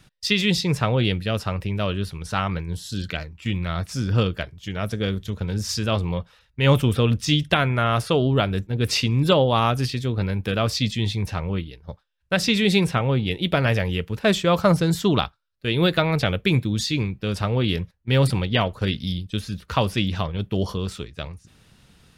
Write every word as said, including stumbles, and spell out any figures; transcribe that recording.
细菌性肠胃炎比较常听到的就是什么沙门氏杆菌啊、志贺杆菌啊，这个就可能是吃到什么没有煮熟的鸡蛋啊、受污染的那个禽肉啊，这些就可能得到细菌性肠胃炎哦。那细菌性肠胃炎一般来讲也不太需要抗生素啦，对，因为刚刚讲的病毒性的肠胃炎没有什么药可以医，就是靠自己好，你就多喝水这样子。